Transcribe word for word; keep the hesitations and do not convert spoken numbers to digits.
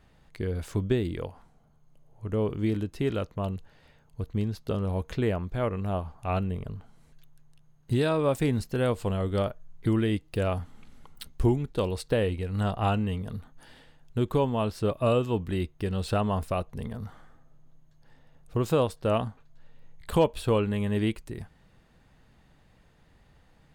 och fobier. Och då vill det till att man åtminstone har kläm på den här andningen. Ja, vad finns det då för några olika punkter eller steg i den här andningen? Nu kommer alltså överblicken och sammanfattningen. För det första, kroppshållningen är viktig.